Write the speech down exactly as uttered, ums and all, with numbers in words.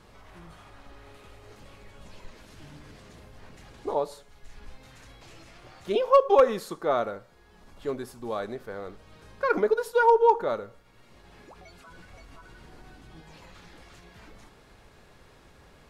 Nossa. Quem roubou isso, cara? Tinha um desse Duai, nem ferrando. Cara, como é que o desse Duai roubou, cara?